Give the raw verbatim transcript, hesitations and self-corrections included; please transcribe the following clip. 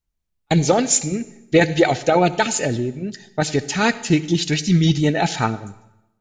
Ansonsten werden wir auf Dauer das erleben, was wir tagtäglich durch die Medien erfahren.